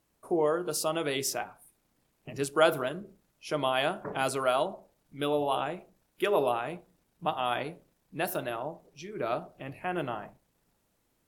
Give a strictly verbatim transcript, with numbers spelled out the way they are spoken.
Kor, the son of Asaph, and his brethren, Shemaiah, Azarel, Milalai, Gilalai, Maai, Nethanel, Judah, and Hanani.